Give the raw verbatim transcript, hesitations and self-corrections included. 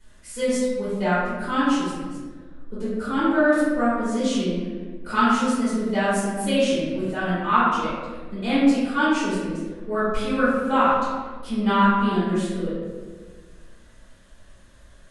exist without the consciousness. But the converse proposition, consciousness without sensation, without an object, an empty consciousness, or pure thought, cannot be understood.